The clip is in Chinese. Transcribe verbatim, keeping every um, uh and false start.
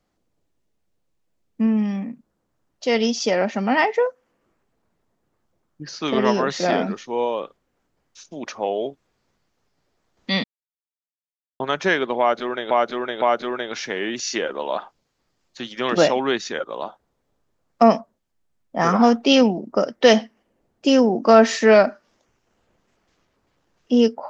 嗯，这里写了什么来着？第四个上这里有个，面写着说复仇。嗯，哦，那这个的话就是那个话就是那个话就是那个谁写的了，这一定是肖对，瑞写的了，嗯，然后对吧？第五个，对，第五个是一